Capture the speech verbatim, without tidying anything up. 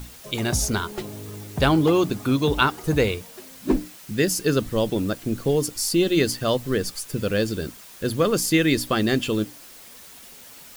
in a snap. Download the Google app today. This is a problem that can cause serious health risks to the resident, as well as serious financial